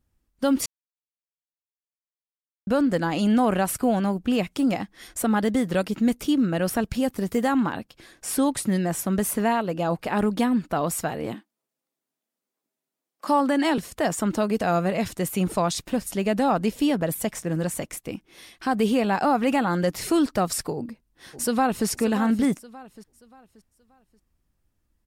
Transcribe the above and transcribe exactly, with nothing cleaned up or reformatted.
De t- bönderna i norra Skåne och Blekinge som hade bidragit med timmer och salpeter till Danmark sågs nu mest som besvärliga och arroganta av Sverige. Karl den elfte, som tagit över efter sin fars plötsliga död i feber sextonhundrasextio, hade hela övriga landet fullt av skog. Så varför skulle han bli